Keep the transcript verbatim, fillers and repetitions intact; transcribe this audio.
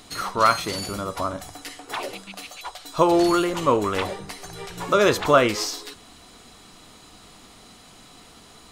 crash it into another planet. Holy moly. Look at this place.